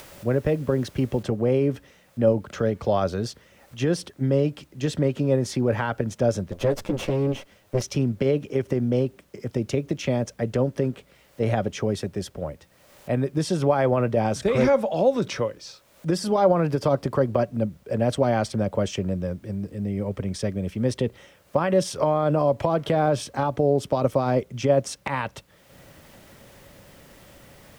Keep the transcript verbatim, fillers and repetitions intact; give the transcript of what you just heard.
Winnipeg brings people to waive no trade clauses. Just make just making it and see what happens doesn't. The Jets can change this team big if they make if they take the chance. I don't think they have a choice at this point. And this is why I wanted to ask. They Craig, have all the choice. This is why I wanted to talk to Craig Button, and that's why I asked him that question in the in, in the opening segment. If you missed it, find us on our podcast, Apple, Spotify, Jets at